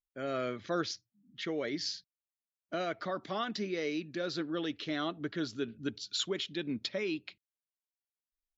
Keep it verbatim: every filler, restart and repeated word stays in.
uh, first choice. Uh, Carpentier doesn't really count because the, the switch didn't take.